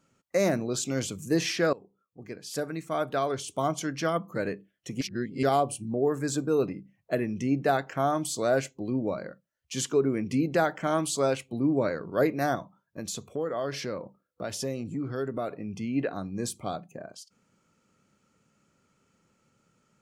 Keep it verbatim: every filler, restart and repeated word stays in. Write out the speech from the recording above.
And listeners of this show will get a seventy-five dollars sponsored job credit to give your jobs more visibility at Indeed.com slash Blue Wire. Just go to Indeed.com slash Blue Wire right now and support our show by saying you heard about Indeed on this podcast.